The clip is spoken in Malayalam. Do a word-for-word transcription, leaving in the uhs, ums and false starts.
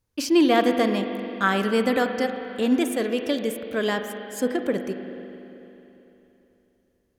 ഷനില്ലാതെ തന്നെ ആയുർവേദ ഡോക്ടർ എന്റെ സെർവിക്കൽ ഡിസ്ക് പ്രൊലാപ്സ് സുഖപ്പെടുത്തി.